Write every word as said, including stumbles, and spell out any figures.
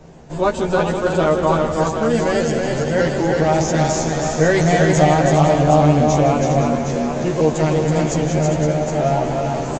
Reflections on your first hour conference. It's pretty amazing. It's a very cool process. Very hands-on, a lot of yelling and shouting. People trying to convince each other. Uh,